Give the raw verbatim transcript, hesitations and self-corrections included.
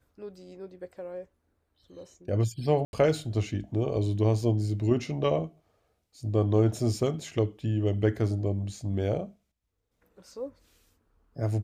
nur die, nur die Bäckerei zu lassen. Ja, aber es ist auch ein Preisunterschied, ne? Also du hast dann diese Brötchen da, sind dann neunzehn Cent. Ich glaube, die beim Bäcker sind dann ein bisschen mehr. Ach so. Ja, wo,